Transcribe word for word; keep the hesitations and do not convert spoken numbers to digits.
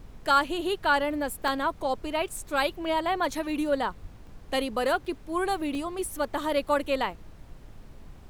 काहीही कारण नसताना कॉपीराइट स्ट्राइक मिळालाय माझ्या व्हिडिओला. तरी बरं की पूर्ण व्हिडिओ मी स्वतः रेकॉर्ड केलाय.